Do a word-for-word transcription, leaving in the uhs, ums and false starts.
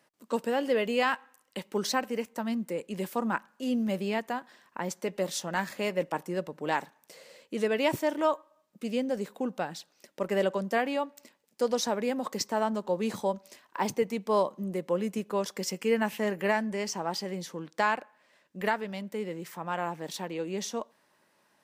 Cospedal debería expulsar directamente y de forma inmediata a este personaje del Partido Popular. Y debería hacerlo pidiendo disculpas, porque de lo contrario todos sabríamos que está dando cobijo a este tipo de políticos que se quieren hacer grandes a base de insultar gravemente y de difamar al adversario. Y eso